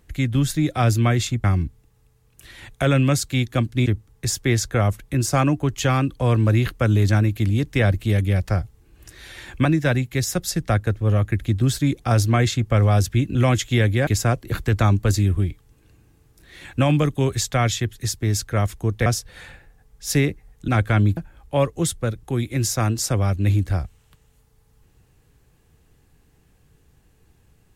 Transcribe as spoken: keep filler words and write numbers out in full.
کی دوسری آزمائشی programme Alan مسک کی کمپنی اسپیس کرافٹ انسانوں کو چاند اور مریخ پر لے جانے کے لیے تیار کیا گیا تھا منی تاریخ کے سب سے طاقتور راکٹ کی دوسری آزمائشی پرواز بھی لانچ کیا گیا کے ساتھ اختتام پذیر ہوئی نومبر کو اسٹار شپ اسپیس کرافٹ کو ٹیسٹ سے ناکامی اور اس پر کوئی انسان سوار نہیں تھا